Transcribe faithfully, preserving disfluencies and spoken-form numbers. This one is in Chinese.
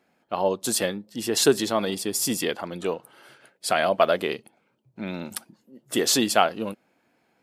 然后之前一些设计上的一些细节，他们就想要把它给嗯解释一下，用